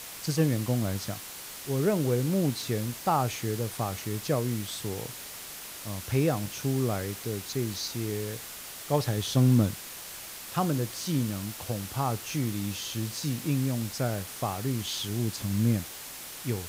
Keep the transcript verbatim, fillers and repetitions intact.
资深员工来讲，我认为目前大学的法学教育所呃培养出来的这些高材生们，他们的技能恐怕距离实际应用在法律实务层面有